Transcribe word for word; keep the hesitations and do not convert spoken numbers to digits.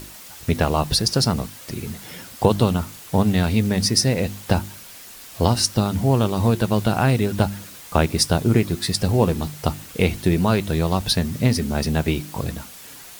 mitä lapsesta sanottiin. Kotona onnea himmensi se, että lastaan huolella hoitavalta äidiltä kaikista yrityksistä huolimatta ehtyi maito jo lapsen ensimmäisinä viikkoina.